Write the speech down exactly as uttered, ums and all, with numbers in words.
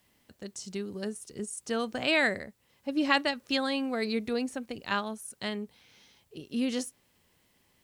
the to-do list is still there. Have you had that feeling where you're doing something else and you just